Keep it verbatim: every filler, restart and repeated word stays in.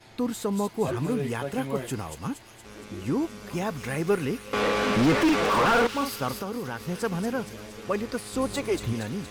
तुरसम्मको हाम्रो यात्राको चुनावमा यो क्याब ड्राइभरले यति खराब रूपमा शर्तहरू राख्नेछ भनेर मैले त सोचेकै थिइनँ नि।